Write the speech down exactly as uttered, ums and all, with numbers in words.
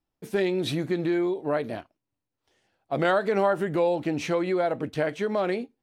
Things you can do right now. American Hartford Gold can show you how to protect your money